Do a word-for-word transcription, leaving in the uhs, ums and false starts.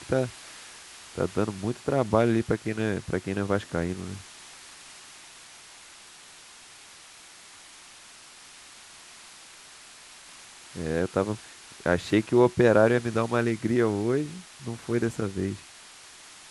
tá, tá dando muito trabalho ali pra quem não é, pra quem não é vascaíno, né? É, eu tava. Achei que o Operário ia me dar uma alegria hoje, não foi dessa vez.